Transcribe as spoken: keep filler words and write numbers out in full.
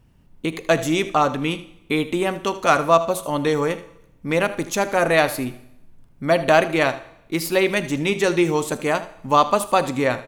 ਇੱਕ ਅਜੀਬ ਆਦਮੀ A T M ਤੋਂ ਘਰ ਵਾਪਸ ਆਉਂਦੇ ਹੋਏ ਮੇਰਾ ਪਿੱਛਾ ਕਰ ਰਿਹਾ ਸੀ। ਮੈਂ ਡਰ ਗਿਆ ਇਸ ਲਈ ਮੈਂ ਜਿੰਨੀ ਜਲਦੀ ਹੋ ਸਕਿਆ ਵਾਪਸ ਭੱਜ ਗਿਆ।